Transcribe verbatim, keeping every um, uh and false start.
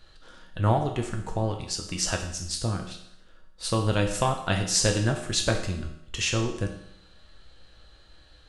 and all the different qualities of these heavens and stars, so that I thought I had said enough respecting them to show that